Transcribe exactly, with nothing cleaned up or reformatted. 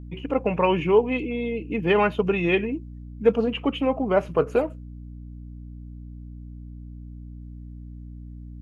aqui pra comprar o jogo e, e ver mais sobre ele. E depois a gente continua a conversa, pode ser?